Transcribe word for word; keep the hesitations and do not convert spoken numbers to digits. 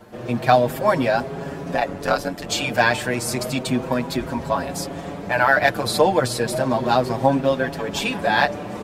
in California that doesn't achieve ASHRAE sixty-two point two compliance. And our EcoSolar system allows a home builder to achieve that